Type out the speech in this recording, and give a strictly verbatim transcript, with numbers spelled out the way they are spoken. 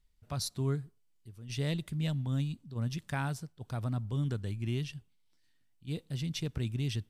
pastor evangélico e minha mãe, dona de casa, tocava na banda da igreja. E a gente ia para a igreja